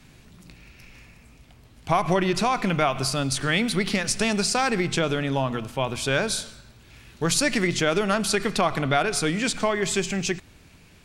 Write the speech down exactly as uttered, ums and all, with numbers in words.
Pop, what are you talking about? The son screams. We can't stand the sight of each other any longer, the father says. We're sick of each other, and I'm sick of talking about it, so you just call your sister and she